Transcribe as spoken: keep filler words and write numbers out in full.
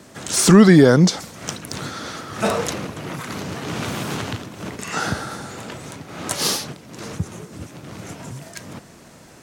through the end.